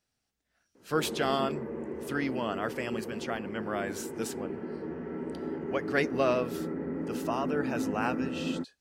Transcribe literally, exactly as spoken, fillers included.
First John three one. Our family's been trying to memorize this one. What great love the Father has lavished